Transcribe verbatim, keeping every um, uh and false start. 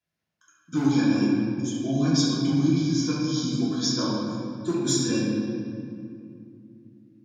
Bulgarije heeft onlangs een doelgerichte strategie opgesteld om dit te bestrijden.